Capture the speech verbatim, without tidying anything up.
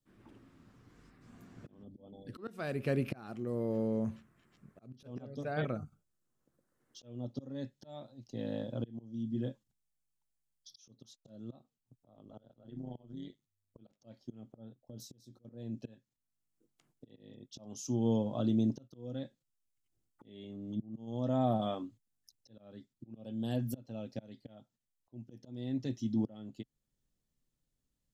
Una buona... E come fai a ricaricarlo? C'è una, torretta, c'è una torretta che è rimovibile sotto sella, la, la rimuovi, poi attacchi una qualsiasi corrente e c'ha un suo alimentatore e in un'ora, te la, un'ora e mezza te la carica completamente, ti dura anche